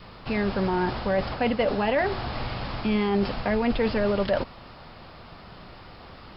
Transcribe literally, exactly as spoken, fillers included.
here in Vermont, where it's quite a bit wetter and our winters are a little bit